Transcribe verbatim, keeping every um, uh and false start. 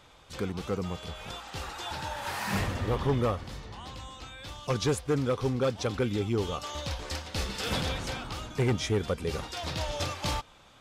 गली में कदम मत रखना। रखूंगा, और जिस दिन रखूंगा जंगल यही होगा, लेकिन शेर बदलेगा।